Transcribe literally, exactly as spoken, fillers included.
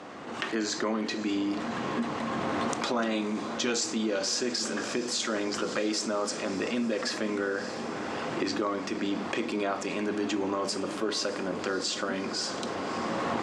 is going to be playing just the uh, sixth and fifth strings, the bass notes, and the index finger is going to be picking out the individual notes in the first, second, and third strings.